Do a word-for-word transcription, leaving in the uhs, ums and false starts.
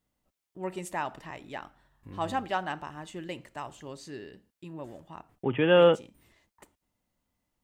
working style 不太一样，好像比较难把它去 link 到说是因为文化。我觉得